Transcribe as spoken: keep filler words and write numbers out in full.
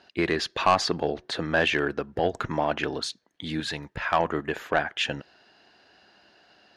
It is possible to measure the bulk modulus using powder diffraction.